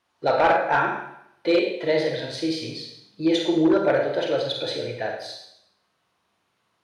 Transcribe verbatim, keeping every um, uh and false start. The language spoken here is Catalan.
La part A té tres exercicis i és comuna per a totes les especialitats.